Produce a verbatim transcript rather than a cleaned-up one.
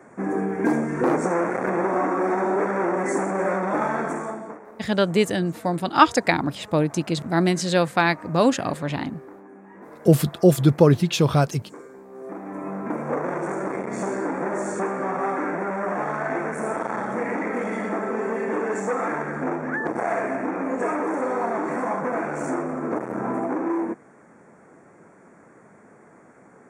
Dat dit een vorm van achterkamertjespolitiek is waar mensen zo vaak boos over zijn. Of, het, of de politiek zo gaat. Ik...